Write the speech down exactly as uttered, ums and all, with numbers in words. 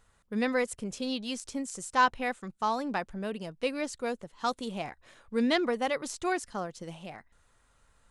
Remember, its continued use tends to stop hair from falling by promoting a vigorous growth of healthy hair. Remember that it restores color to the hair.